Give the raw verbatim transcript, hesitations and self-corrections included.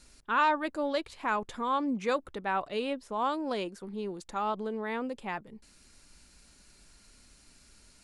I recollect how Tom joked about Abe's long legs when he was toddling round the cabin.